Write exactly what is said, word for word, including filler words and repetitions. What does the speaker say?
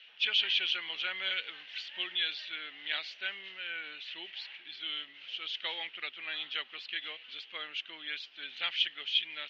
Cieszę się, że możemy wspólnie z miastem Słupsk, ze szkołą, która tu na imię Działkowskiego, zespołem szkół jest zawsze gościnna